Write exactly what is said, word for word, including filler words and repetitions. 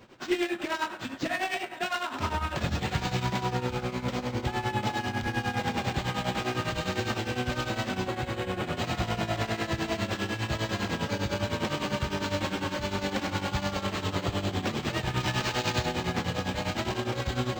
You got to take the hard